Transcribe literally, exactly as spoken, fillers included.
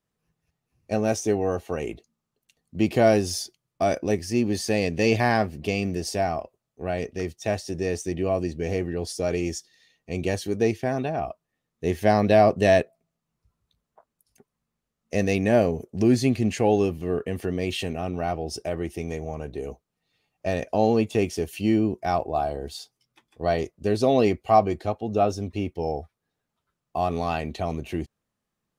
unless they were afraid. Because, uh, like Z was saying, they have gamed this out, right? They've tested this. They do all these behavioral studies. And guess what they found out? They found out that, and they know, losing control over information unravels everything they want to do. And it only takes a few outliers, right? There's only probably a couple dozen people online telling the truth.